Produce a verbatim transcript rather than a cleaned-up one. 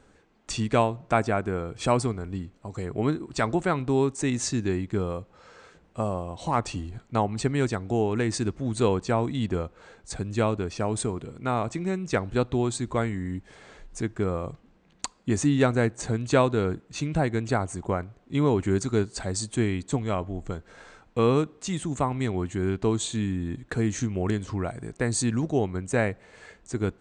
提高大家的销售能力。OK， 我们讲过非常多这一次的一个呃话题。那我们前面有讲过类似的步骤，交易的、成交的、销售的。那今天讲比较多是关于这个，也是一样在成交的心态跟价值观，因为我觉得这个才是最重要的部分。而技术方面，我觉得都是可以去磨练出来的。但是如果我们在这个